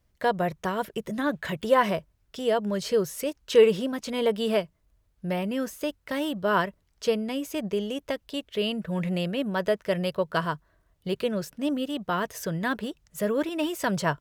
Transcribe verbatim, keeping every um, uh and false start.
का बर्ताव इतना घटिया है कि अब मुझे उससे चिढ़ ही मचने लगी है। मैंने उससे कई बार चेन्नई से दिल्ली तक की ट्रेन ढूंढने में मदद करने को कहा, लेकिन उसने मेरी बात सुनना भी ज़रूरी नहीं समझा।